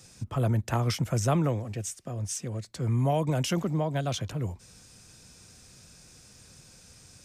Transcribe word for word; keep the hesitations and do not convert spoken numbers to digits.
Parlamentarischen Versammlung. Und jetzt bei uns hier heute Morgen. Einen schönen guten Morgen, Herr Laschet. Hallo.